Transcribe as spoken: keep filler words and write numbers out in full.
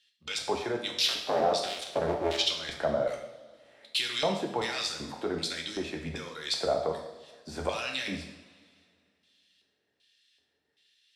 bezpośrednio przed pojazdem w sprawie umieszczonej w kamerach. Kierujący pojazdem, w którym znajduje się wideorejestrator, zwalnia i